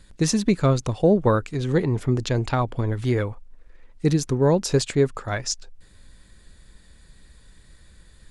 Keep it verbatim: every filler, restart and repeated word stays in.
This is because the whole work is written from the Gentile point of view. It is the world's history of Christ.